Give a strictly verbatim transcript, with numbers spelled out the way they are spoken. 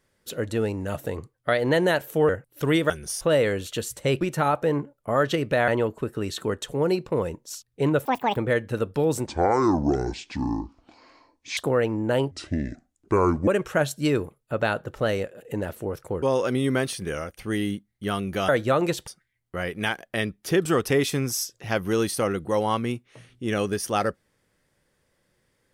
are doing nothing. All right, and then that four, three of our players just take Obi Toppin, R J Barrett, Daniel quickly scored twenty points in the fourth quarter compared to the Bulls' entire roster, scoring nineteen. Barry, what impressed you about the play in that fourth quarter? Well, I mean, you mentioned it, our three young guns. Our youngest. Right, now, and Tibbs' rotations have really started to grow on me, you know, this latter